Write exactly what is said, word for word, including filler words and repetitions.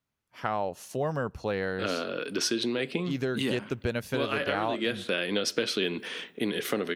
how former players uh, decision making either yeah. get the benefit well, of the I, doubt. I really get that, you know, especially in, in in front of a